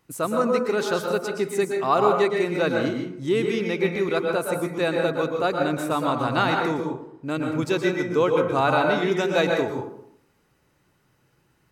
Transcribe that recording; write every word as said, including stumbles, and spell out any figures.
ಸಂಬಂಧಿಕರ ಶಸ್ತ್ರಚಿಕಿತ್ಸೆಗ್ ಆರೋಗ್ಯ ಕೇಂದ್ರಲಿ A B negative ರಕ್ತ ಸಿಗುತ್ತೆ ಅಂತ ಗೊತ್ತಾಗ್ ನಂಗ್ ಸಮಾಧಾನ ಆಯ್ತು. ನನ್ ಭುಜದಿಂದ್ ದೊಡ್ಡ್ ಭಾರನೇ ಇಳ್ದಂಗಾಯ್ತು.